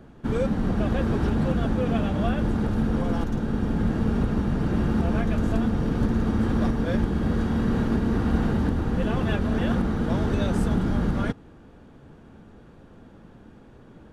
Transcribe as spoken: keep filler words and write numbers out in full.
Donc en fait, il faut que je tourne un peu vers la droite. Voilà. Ça va comme ça. C'est parfait. Et là, on est à combien? Là, on est à cent trente.